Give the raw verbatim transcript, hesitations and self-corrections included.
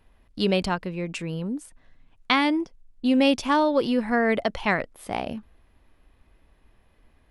You may talk of your dreams, and you may tell what you heard a parrot say.